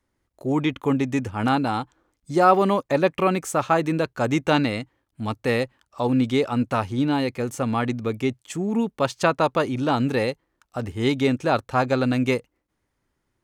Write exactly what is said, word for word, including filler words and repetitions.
ಕೂಡಿಟ್ಕೊಂಡಿದ್ದಿದ್ ಹಣನ ಯಾವನೋ ಎಲೆಕ್ಟ್ರಾನಿಕ್ ಸಹಾಯ್ದಿಂದ ಕದೀತಾನೆ ಮತ್ತೆ ಅವ್ನಿಗೆ ಅಂಥ ಹೀನಾಯ ಕೆಲ್ಸ ಮಾಡಿದ್ ಬಗ್ಗೆ ಚೂರೂ ಪಶ್ಚಾತ್ತಾಪ ಇಲ್ಲ ಅಂದ್ರೆ ಅದ್ ಹೇಗೇಂತ್ಲೇ ಅರ್ಥಾಗಲ್ಲ ನಂಗೆ.